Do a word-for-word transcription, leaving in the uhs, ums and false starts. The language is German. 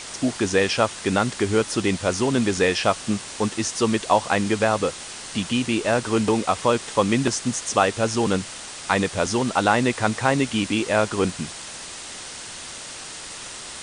Buchgesellschaft genannt, gehört zu den Personengesellschaften und ist somit auch ein Gewerbe. Die G b R-Gründung erfolgt von mindestens zwei Personen. Eine Person alleine kann keine G b R gründen.